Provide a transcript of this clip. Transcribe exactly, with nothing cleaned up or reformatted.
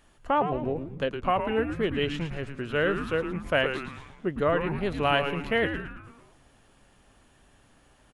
probable that popular tradition has preserved certain facts regarding his life and character.